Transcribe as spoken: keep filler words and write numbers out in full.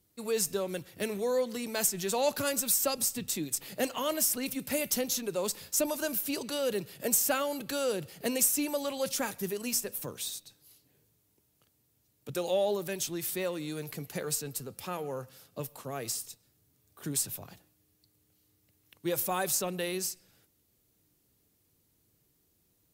wisdom and, and worldly messages, all kinds of substitutes. And honestly, if you pay attention to those, some of them feel good and, and sound good, and they seem a little attractive, at least at first. But they'll all eventually fail you in comparison to the power of Christ crucified. We have five Sundays